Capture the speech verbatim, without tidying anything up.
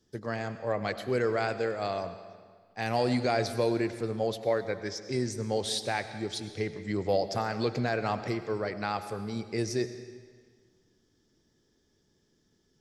Instagram, or on my Twitter rather, um, and all you guys voted for the most part that this is the most stacked U F C pay-per-view of all time. Looking at it on paper right now, for me, is it?